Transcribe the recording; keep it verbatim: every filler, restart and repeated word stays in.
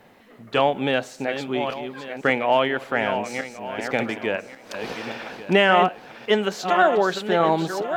Don't miss next week. Bring all your friends. It's going to be good. Now, in the Star Wars films,